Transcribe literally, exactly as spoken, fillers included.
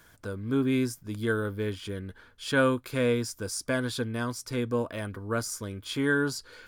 the movies, the Eurovision Showcase, the Spanish announce table, and wrestling cheers.